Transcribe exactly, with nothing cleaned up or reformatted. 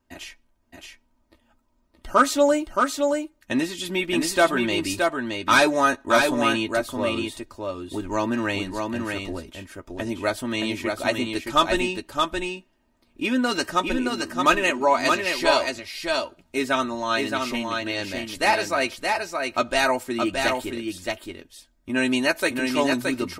Personally, personally, and this is just me being stubborn, maybe. Being stubborn, maybe. I want WrestleMania, I want to, WrestleMania close to close with Roman Reigns, with Roman and, Reigns Triple H. and Triple H. I think WrestleMania I think should. WrestleMania I think the should, company, I think the company, even though the company, even though the company, Monday Night Raw as Monday a show, Raw as a show is on the line, is on the line in the match. That is like that is like a battle for the a battle for the executives. You know what I mean? That's like you know controlling I mean? That's like who the